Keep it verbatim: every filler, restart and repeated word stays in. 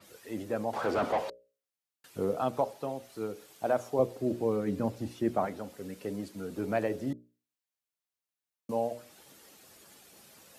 évidemment très importante. Euh, importante euh, à la fois pour euh, identifier par exemple le mécanisme de maladie,